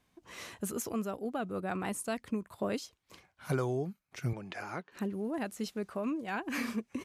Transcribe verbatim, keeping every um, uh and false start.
Es ist unser Oberbürgermeister Knut Kreuch. Hallo, schönen guten Tag. Hallo, herzlich willkommen, ja.